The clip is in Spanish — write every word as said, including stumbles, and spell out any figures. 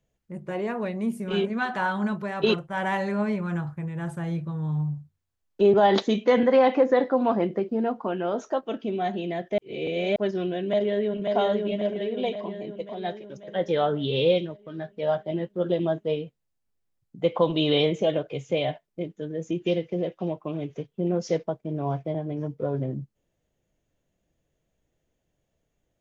Estaría buenísimo. Y Encima cada uno puede y aportar algo y bueno, generás ahí como... igual sí tendría que ser como gente que uno conozca, porque imagínate, eh, pues uno en medio de un caos bien horrible y con gente con la que no se la lleva bien o con la que va a tener problemas de, de convivencia o lo que sea. Entonces sí tiene que ser como con gente que uno sepa que no va a tener ningún problema.